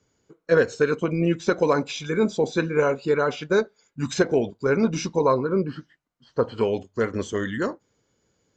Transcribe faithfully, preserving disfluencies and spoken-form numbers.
Evet, serotonini yüksek olan kişilerin sosyal hiyer- hiyerarşide yüksek olduklarını, düşük olanların düşük statüde olduklarını söylüyor.